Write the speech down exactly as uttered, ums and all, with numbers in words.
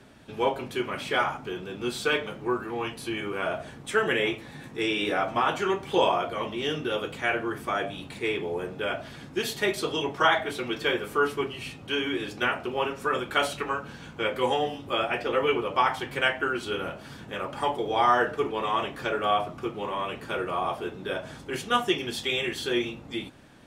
Welcome to my shop, and in this segment we're going to uh, terminate a uh, modular plug on the end of a category five E cable, and uh, this takes a little practice. I'm going to tell you the first one you should do is not the one in front of the customer. Uh, go home, uh, I tell everybody, with a box of connectors and a, and a hunk of wire, and put one on and cut it off, and put one on and cut it off, and uh, there's nothing in the standard saying the